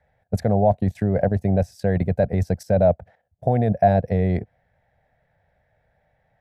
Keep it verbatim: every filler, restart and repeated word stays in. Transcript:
that's going to walk you through everything necessary to get that A S I C set up, pointed at a